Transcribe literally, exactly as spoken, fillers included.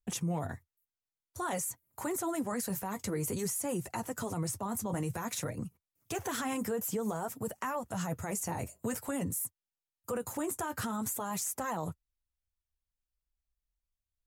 much more. Plus, Quince only works with factories that use safe, ethical, and responsible manufacturing. Get the high-end goods you'll love without the high price tag with Quince. Go to quince.com slash style